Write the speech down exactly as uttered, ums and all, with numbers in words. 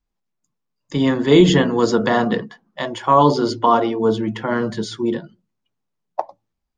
The invasion was abandoned, and Charles's body was returned to Sweden.